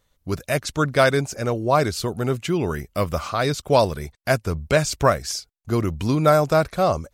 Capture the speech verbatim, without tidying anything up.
With expert guidance and a wide assortment of jewelry of the highest quality at the best price. Go to Blue Nile dot com